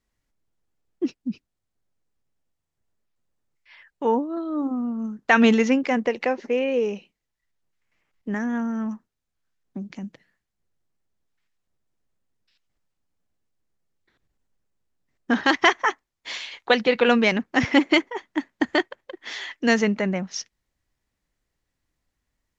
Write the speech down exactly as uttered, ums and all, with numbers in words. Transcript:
Oh, también les encanta el café. No, me encanta. Cualquier colombiano. Nos entendemos.